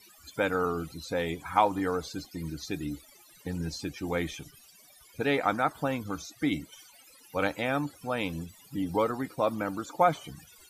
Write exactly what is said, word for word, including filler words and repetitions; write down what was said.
it's better to say how they are assisting the city in this situation. Today, I'm not playing her speech, but I am playing the Rotary Club members' questions.